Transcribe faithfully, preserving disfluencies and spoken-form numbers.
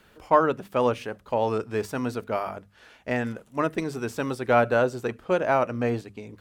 part of the fellowship called the, the Assemblies of God. And one of the things that the Assemblies of God does is they put out a Mezagin